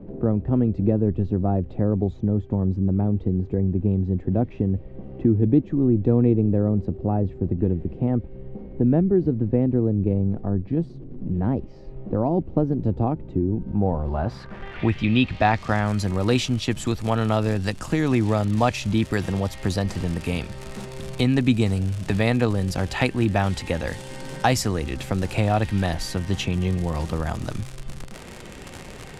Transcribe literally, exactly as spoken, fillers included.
From coming together to survive terrible snowstorms in the mountains during the game's introduction, to habitually donating their own supplies for the good of the camp, the members of the Van der Linde gang are just nice. They're all pleasant to talk to, more or less, with unique backgrounds and relationships with one another that clearly run much deeper than what's presented in the game. In the beginning, the Van der Lindes are tightly bound together, isolated from the chaotic mess of the changing world around them.